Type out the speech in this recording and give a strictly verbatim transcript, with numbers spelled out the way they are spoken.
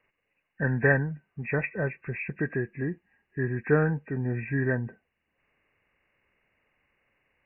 And then, just as precipitately, he returned to New Zealand.